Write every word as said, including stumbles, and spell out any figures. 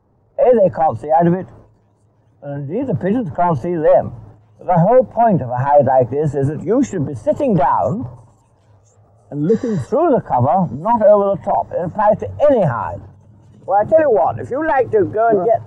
A, they can't see out of it, and indeed the pigeons can't see them. But the whole point of a hide like this is that you should be sitting down and looking through the cover, not over the top. It applies to any hide. Well, I tell you what, if you like to go and get